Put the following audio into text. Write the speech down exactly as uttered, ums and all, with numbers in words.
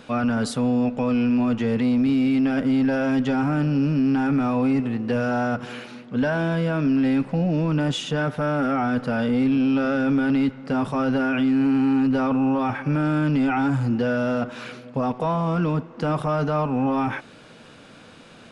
ونسوق المجرمين إلى جهنم وردا لا يملكون الشفاعة إلا من اتخذ عند الرحمن عهدا وقالوا اتخذ الرحمن